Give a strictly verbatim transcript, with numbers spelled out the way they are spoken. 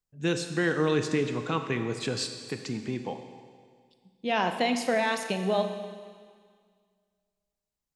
This very early stage of a company with just fifteen people. Yeah, thanks for asking. Well,